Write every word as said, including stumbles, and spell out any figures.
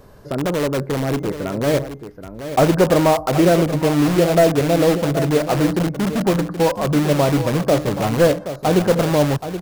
சண்டை கொலை வைக்கிற மாதிரி பேசுறாங்க. அதுக்கப்புறமா அபிராமி கிட்ட நீ என்னடா என்ன லவ் பண்றது அப்படின்னு சொல்லி தூக்கி போட்டுட்டு போ அப்படின்ற மாதிரி வனிதா சொல்றாங்க. அதுக்கப்புறமா